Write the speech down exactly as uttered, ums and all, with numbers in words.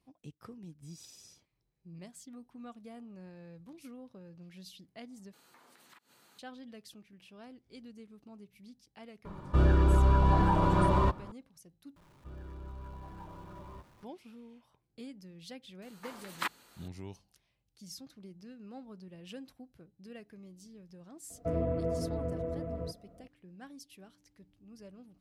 et comédie. Merci beaucoup Morgane. Euh, bonjour, euh, donc je suis Alice de chargée de l'action culturelle et de développement des publics à la Comédie. Accompagnée pour cette toute. Bonjour. Et de Jacques-Joël Delgado. Bonjour. Qui sont tous les deux membres de la jeune troupe de la Comédie de Reims et qui sont interprètes dans le spectacle Marie Stuart que nous allons vous